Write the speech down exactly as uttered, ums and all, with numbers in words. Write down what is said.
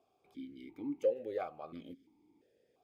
建議，咁總會有人問我。